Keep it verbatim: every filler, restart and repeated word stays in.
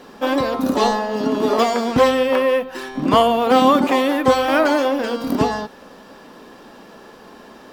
ما را که